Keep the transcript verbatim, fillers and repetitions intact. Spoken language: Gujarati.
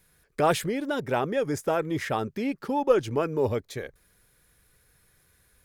કાશ્મીરના ગ્રામ્ય વિસ્તારની શાંતિ ખૂબ જ મનમોહક છે.